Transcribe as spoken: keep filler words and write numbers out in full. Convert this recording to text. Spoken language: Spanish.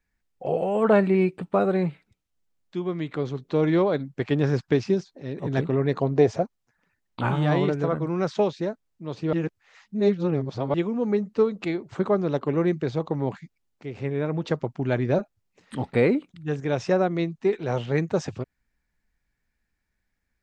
Órale, qué padre. Tuve mi consultorio en pequeñas especies en, en Ok. la colonia Condesa y Ah, ahí órale, estaba con órale. una socia, nos iba a ir, y ahí nos íbamos a- llegó un momento en que fue cuando la colonia empezó a como ge- que generar mucha popularidad. Ok. Desgraciadamente las rentas se fueron